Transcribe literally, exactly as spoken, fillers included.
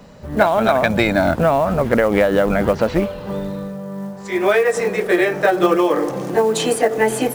No, en no. Argentina. No, no creo que haya una cosa así. Si no eres indiferente al dolor,